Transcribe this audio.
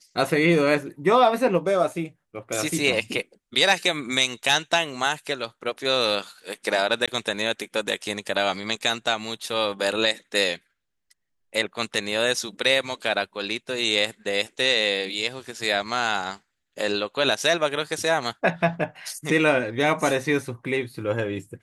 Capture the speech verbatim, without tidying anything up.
Ha seguido. Es... Yo a veces los veo así, los Sí, sí, pedacitos. es que, vieras que me encantan más que los propios eh, creadores de contenido de TikTok de aquí en Nicaragua. A mí me encanta mucho verle este, el contenido de Supremo, Caracolito y es de este viejo que se llama El Loco de la Selva, creo que se llama. Sí, lo, me han aparecido sus clips, los he visto.